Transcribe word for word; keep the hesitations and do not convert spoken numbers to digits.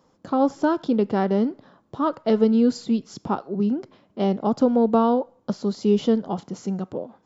Khalsa Kindergarten Park Avenue Suites Park Wing and Automobile Association of The Singapore